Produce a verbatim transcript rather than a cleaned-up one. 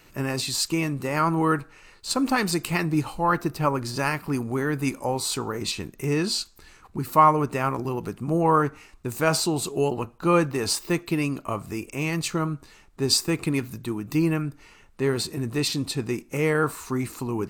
And as you scan downward, sometimes it can be hard to tell exactly where the ulceration is. We follow it down a little bit more. The vessels all look good. There's thickening of the antrum. There's thickening of the duodenum. There's, in addition to the air, free fluid